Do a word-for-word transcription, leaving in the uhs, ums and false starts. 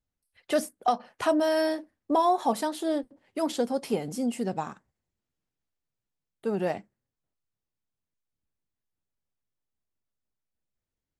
就是哦，它们猫好像是用舌头舔进去的吧，对不对？